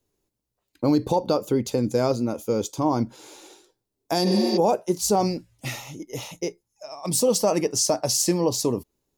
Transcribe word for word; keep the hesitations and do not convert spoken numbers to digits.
when we popped up through ten thousand that first time. And you know what? It's um, it, I'm sort of starting to get the, a similar sort of